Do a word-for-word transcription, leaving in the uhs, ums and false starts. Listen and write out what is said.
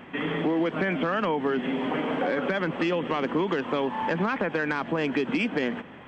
We're with ten turnovers, seven steals by the Cougars, so it's not that they're not playing good defense.